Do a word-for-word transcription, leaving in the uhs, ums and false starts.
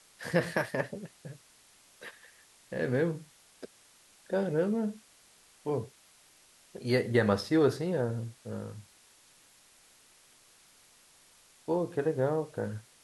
É mesmo? Caramba. Pô. E é, e é macio assim? A, a- Pô, que legal, cara.